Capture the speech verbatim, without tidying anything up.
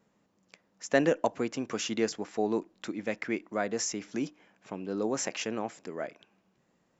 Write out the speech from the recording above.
Standard operating procedures were followed to evacuate riders safely from the lower section of the ride